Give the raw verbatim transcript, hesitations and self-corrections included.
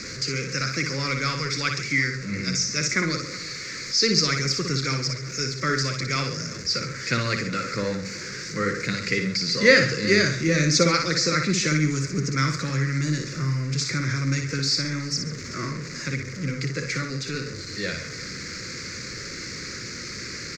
to it that I think a lot of gobblers like to hear. Mm-hmm. That's that's kind of what seems like. That's what those gobblers like. Those birds like to gobble at. So kind of like a duck call, where it kind of cadences all. Yeah, yeah, yeah. And so, I, like I said, I can show you with, with the mouth call here in a minute, um, just kind of how to make those sounds, and um, how to you know get that treble to it. Yeah.